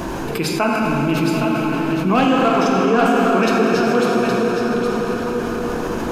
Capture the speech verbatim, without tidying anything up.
que están inexistentes. No hay otra posibilidad con este presupuesto.